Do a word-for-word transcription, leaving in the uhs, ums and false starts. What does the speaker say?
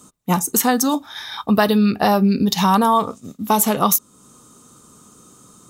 ja, es ist halt so. Und bei dem ähm, mit Hanau war es halt auch